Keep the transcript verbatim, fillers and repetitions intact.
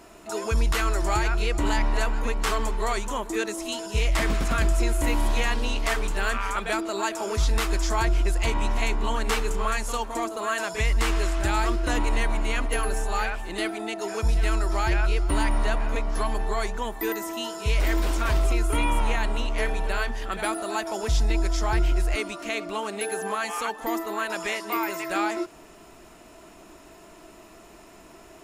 With me down the ride, get blacked up, quick drum McGraw. You gon' feel this heat, yeah, every time. ten six, yeah, I need every dime. I'm about the life, I wish a nigga try. It's A B K blowing niggas' mind, so cross the line, I bet niggas die. I'm thugging every day, I'm down the slide. And every nigga with me down the ride, get blacked up, quick drum McGraw. You gon' feel this heat, yeah, every time. ten six, yeah, I need every dime. I'm about the life, I wish a nigga try. It's A B K blowing niggas' mind, so cross the line, I bet niggas die.